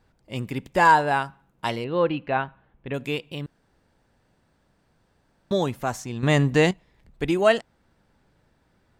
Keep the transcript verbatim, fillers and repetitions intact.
encriptada, alegórica, pero que en muy fácilmente, pero igual